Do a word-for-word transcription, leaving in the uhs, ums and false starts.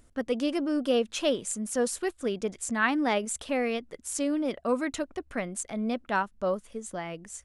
But the Gigaboo gave chase, and so swiftly did its nine legs carry it that soon it overtook the prince and nipped off both his legs.